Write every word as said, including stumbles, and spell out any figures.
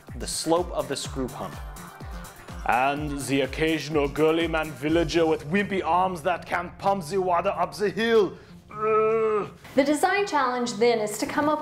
the slope of the screw pump. And the occasional girly man villager with wimpy arms that can pump the water up the hill. Ugh. The design challenge then is to come up